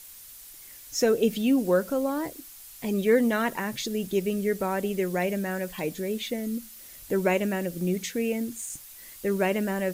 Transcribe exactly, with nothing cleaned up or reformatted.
So if you work a lot and you're not actually giving your body the right amount of hydration, the right amount of nutrients, the right amount of